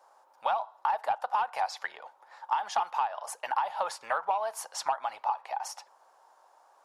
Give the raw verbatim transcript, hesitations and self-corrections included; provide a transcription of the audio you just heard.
Well, I've got the podcast for you. I'm Sean Piles, and I host NerdWallet's Smart Money Podcast.